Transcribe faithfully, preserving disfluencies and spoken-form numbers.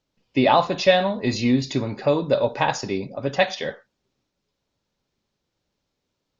The alpha channel is used to encode the opacity of a texture.